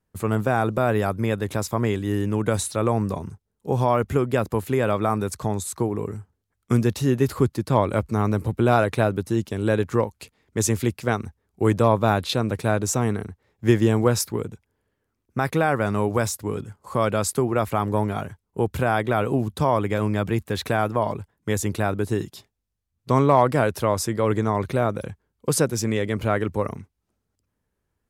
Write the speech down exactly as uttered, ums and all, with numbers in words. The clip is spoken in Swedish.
från en välbärgad medelklassfamilj i nordöstra London och har pluggat på flera av landets konstskolor. Under tidigt sjuttiotal öppnar han den populära klädbutiken Let It Rock med sin flickvän och idag världskända kläddesignern Vivienne Westwood. McLaren och Westwood skördar stora framgångar och präglar otaliga unga britters klädval med sin klädbutik. De lagar trasiga originalkläder och sätter sin egen prägel på dem.